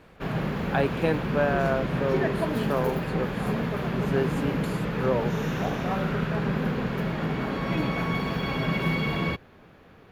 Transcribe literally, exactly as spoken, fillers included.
I can't bear those trousers. The zips broke.